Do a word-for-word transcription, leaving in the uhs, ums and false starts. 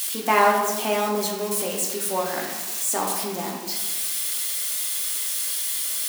He bowed his pale, miserable face before her, self-condemned.